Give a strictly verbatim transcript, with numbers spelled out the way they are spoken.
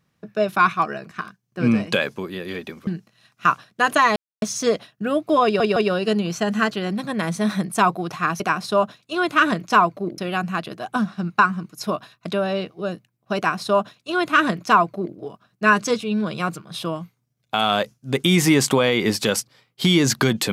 被发好人卡，对不对？嗯、对，不也有一点不。嗯，好，那再来是，如果有有有一个女生，她觉得那个男生很照顾她，回答说，因为他很照顾，所以让她觉得嗯很棒很不错，她就会问回答说，因为他很照顾我。那这句英文要怎么说？Uh, the easiest way is just he is good to